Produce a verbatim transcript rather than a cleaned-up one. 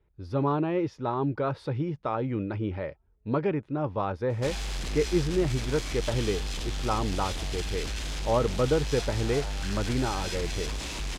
زمانہ اسلام کا صحیح تعین نہیں ہے مگر اتنا واضح ہے کہ اذن ہجرت کے پہلے اسلام لا چکے تھے اور بدر سے پہلے مدینہ آ گئے تھے۔